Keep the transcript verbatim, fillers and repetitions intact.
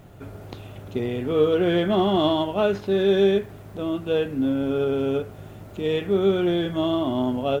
Qu'il voulut m'embrasser, Dondine, qu'il voulut m'embrasser.